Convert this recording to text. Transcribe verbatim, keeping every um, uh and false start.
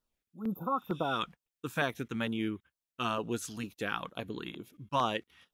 we talked about the fact that the menu uh, was leaked out, I believe, but